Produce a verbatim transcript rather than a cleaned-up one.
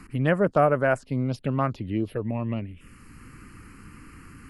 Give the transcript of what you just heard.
He never thought of asking Mister Montague for more money.